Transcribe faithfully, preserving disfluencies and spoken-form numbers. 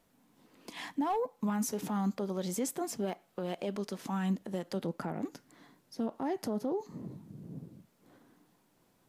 Now, once we found total resistance, we are able to find the total current. So I total